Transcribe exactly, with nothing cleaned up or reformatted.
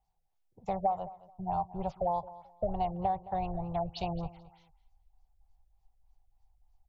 There's all this, you know, beautiful feminine nurturing and nurturing